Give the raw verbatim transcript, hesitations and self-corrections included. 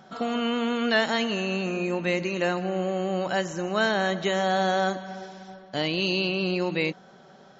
كن أن يبدله أزواجا أن يبدله